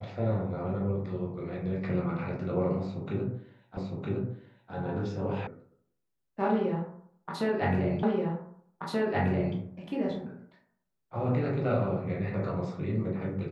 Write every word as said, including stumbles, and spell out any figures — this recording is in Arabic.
فعلا انا برضه بما اننا نتكلم عن الحاجات اللي بره مصر وكده، مصر وكده، انا نفسي اروح. إيطاليا، عشان الأكل امم. إيطاليا، عشان الأكل امم. أكيد. أكيد عشان. اه كده كده اه يعني احنا كمصريين بنحب